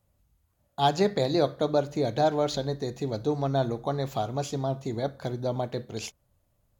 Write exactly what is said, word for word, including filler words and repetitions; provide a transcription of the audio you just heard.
આજે પહેલી ઓક્ટોબરથી અઢાર વર્ષ અને તેથી વધુ ઉંમરના લોકોને ફાર્મસીમાંથી વેપ ખરીદવા માટે પ્રેસ